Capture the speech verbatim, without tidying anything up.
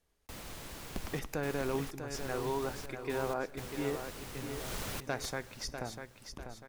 Esta era la última sinagoga que quedaba en pie en Tayikistán.